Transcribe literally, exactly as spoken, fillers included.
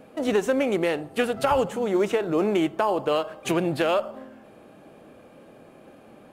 自己的生命里面，就是造出有一些伦理道德准则。